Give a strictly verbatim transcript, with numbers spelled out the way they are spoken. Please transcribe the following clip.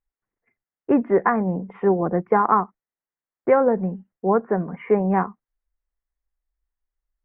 一直爱你是我的骄傲，丢了你我怎么炫耀？